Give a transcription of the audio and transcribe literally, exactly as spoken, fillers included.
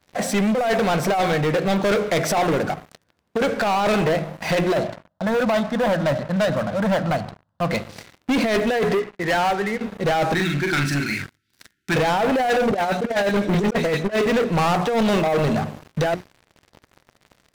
Simple ആയിട്ട് മനസ്സിലാവാൻ വേണ്ടിയിട്ട് നമുക്കൊരു എക്സാമ്പിൾ എടുക്കാം. ഒരു കാറിന്റെ ഹെഡ്ലൈറ്റ് അല്ലെങ്കിൽ ഒരു ബൈക്കിന്റെ ഹെഡ്ലൈറ്റ് എന്തായിക്കോട്ടെ, ഒരു ഹെഡ്ലൈറ്റ്. ഓക്കെ, ഈ ഹെഡ്ലൈറ്റ് രാവിലെയും രാത്രിയും നമുക്ക് കൺസിഡർ ചെയ്യാം. ഇപ്പൊ രാവിലെ ആയാലും രാത്രി ആയാലും ഇതിന്റെ ഹെഡ്ലൈറ്റിൽ മാറ്റമൊന്നും ഉണ്ടാവുന്നില്ല.